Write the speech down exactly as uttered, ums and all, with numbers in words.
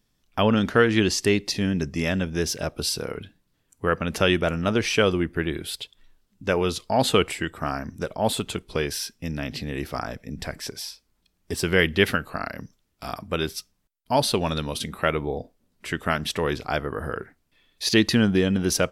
I want to encourage you to stay tuned at the end of this episode, where I'm going to tell you about another show that we produced that was also a true crime that also took place in nineteen eighty-five in Texas. It's a very different crime, uh, but it's also one of the most incredible true crime stories I've ever heard. Stay tuned at the end of this episode